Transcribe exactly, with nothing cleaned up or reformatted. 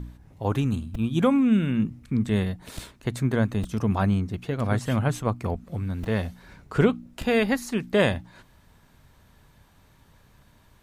어린이 이런 이제 계층들한테 주로 많이 이제 피해가 발생을 할 수밖에 없, 없는데 그렇게 했을 때